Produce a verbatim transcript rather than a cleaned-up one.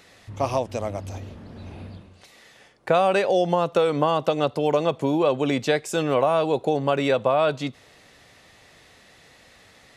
ka hau te rangatai. Ka re o mātou mātanga tōranga pū a Willie Jackson rāua ko Maria Baji.